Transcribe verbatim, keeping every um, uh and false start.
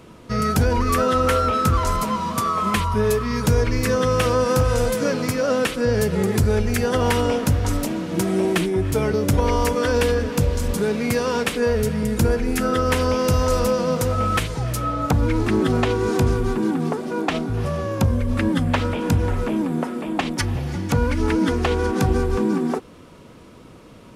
तेरी गलियां गलियां तेरी गलियां यूं ही तड़पावे गलियां तेरी गलियां।